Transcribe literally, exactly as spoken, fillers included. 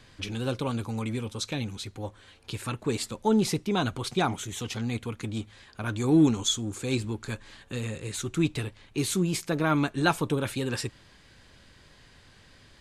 D'altronde con Oliviero Toscani non si può che far questo. Ogni settimana postiamo sui social network di Radio uno, su Facebook, eh, su Twitter e su Instagram la fotografia della settimana.